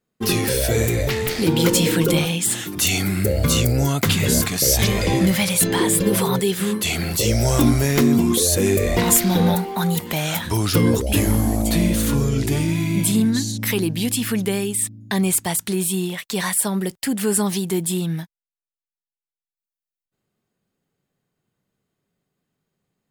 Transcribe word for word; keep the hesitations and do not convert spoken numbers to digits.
Tu fais les Beautiful Days. Dis, dis-moi qu'est-ce que c'est. Nouvel espace, nouveau rendez-vous. Dis, dis-moi mais où c'est. En ce moment, on y perd. Bonjour Beautiful Days. Dim crée les Beautiful Days, un espace plaisir qui rassemble toutes vos envies de Dim.